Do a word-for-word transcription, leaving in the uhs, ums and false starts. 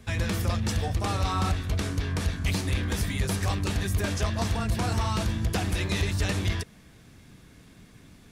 Einen Flottenspruch parat. Ich nehme es wie es kommt und ist der Job auch manchmal hart. Dann singe ich ein Lied.